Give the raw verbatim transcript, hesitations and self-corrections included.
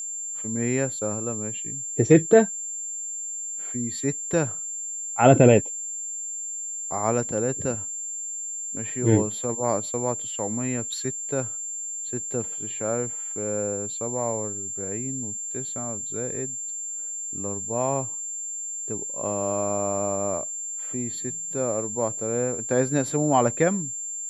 في مية سهلة ماشي. في ستة. في ستة. على تلاتة. على تلاتة. ماشي، مم. هو سبعة سبعة تسعمية في ستة. ستة في مش عارف آه، سبعة وأربعين وتسعة زائد الأربعة تبقى في ستة أربعة آلاف. أنت عايزني أقسمهم على كام؟